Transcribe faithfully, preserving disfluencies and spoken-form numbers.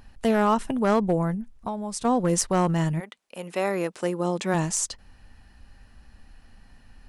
They are often well-born, almost always well-mannered, invariably well-dressed.